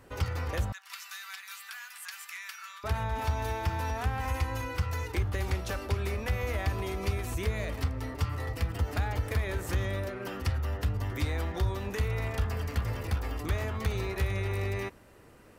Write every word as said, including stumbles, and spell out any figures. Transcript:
Este pues de varios trances que roban y también chapulinean y mi cien va a crecer bien bunde. Me miré.